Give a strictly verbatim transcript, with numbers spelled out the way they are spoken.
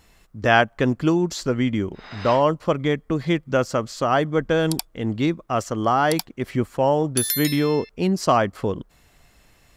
That concludes the video. Don't forget to hit the subscribe button and give us a like if you found this video insightful.